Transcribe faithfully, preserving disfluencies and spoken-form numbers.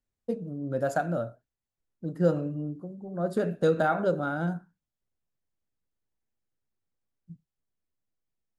thích người ta sẵn rồi, bình thường cũng cũng nói chuyện tếu táo cũng được mà.